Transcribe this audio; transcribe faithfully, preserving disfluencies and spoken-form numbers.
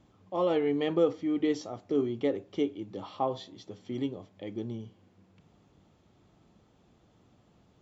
All I remember a few days after we get a cake in the house is the feeling of agony